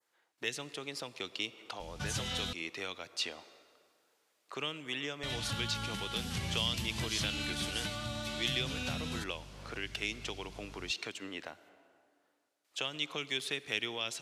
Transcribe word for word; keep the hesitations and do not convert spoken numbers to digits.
내성적인 성격이 더 내성적이 되어갔지요. 그런 윌리엄의 모습을 지켜보던 존 니콜이라는 교수는 윌리엄을 따로 불러 그를 개인적으로 공부를 시켜줍니다. 존 니콜 교수의 배려와